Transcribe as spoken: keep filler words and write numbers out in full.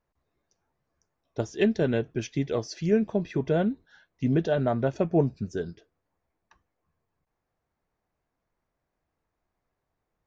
Das Internet besteht aus vielen Computern, die miteinander verbunden sind.